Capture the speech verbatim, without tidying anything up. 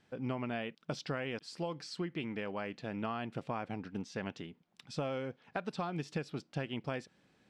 nominate Australia, slog sweeping their way to nine for five hundred seventy. So at the time this test was taking place,